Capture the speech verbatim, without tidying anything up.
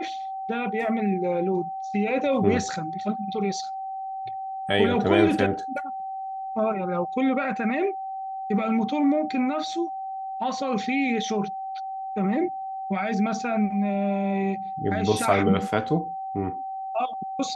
ده بيعمل لود زياده امم. وبيسخن، بيخلي الموتور يسخن. ايوه ولو تمام كله تمام فهمت. بقى، اه يعني لو كله بقى تمام، يبقى الموتور ممكن نفسه حصل فيه شورت. تمام. وعايز مثلا آه، عايز يبص على شحم. ملفاته. امم. اه